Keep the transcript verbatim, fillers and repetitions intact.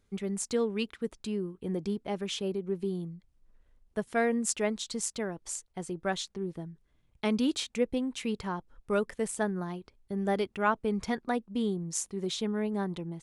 entrance still reeked with dew in the deep ever-shaded ravine. The ferns drenched his stirrups as he brushed through them, and each dripping treetop broke the sunlight and let it drop in tent-like beams through the shimmering undermist.